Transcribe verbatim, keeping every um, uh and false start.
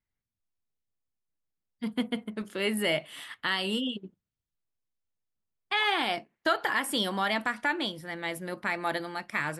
Pois é. Aí, é, total, assim, eu moro em apartamento, né? Mas meu pai mora numa casa